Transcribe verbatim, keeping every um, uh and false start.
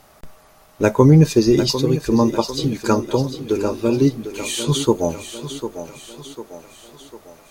La commune faisait historiquement partie du canton de la Vallée du Sausseron.